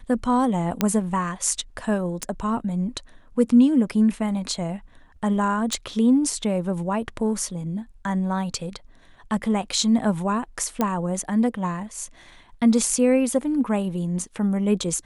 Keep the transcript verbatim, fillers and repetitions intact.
The parlour was a vast, cold apartment with new-looking furniture, a large, clean stove of white porcelain, unlighted, a collection of wax flowers under glass, and a series of engravings from religious